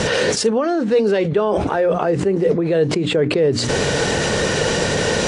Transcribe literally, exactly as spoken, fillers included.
See, one of the things I don't, I, I think that we got to teach our kids,